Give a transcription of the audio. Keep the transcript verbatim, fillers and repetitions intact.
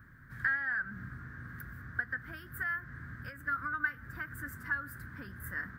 Um, but the pizza is going, we're going to make Texas toast pizza.